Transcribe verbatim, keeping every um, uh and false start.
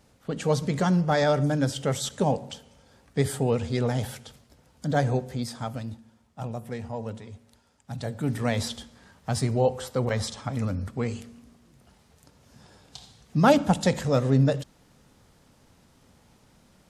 which was begun by our Minister Scott before he left. And I hope he's having a lovely holiday and a good rest as he walks the West Highland Way. My particular remit